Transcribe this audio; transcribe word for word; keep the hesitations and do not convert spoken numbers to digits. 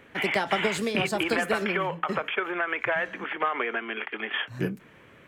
Παγκοσμίως αυτός δεν είναι. Από τα πιο δυναμικά έτη που θυμάμαι, για να είμαι ειλικρινής.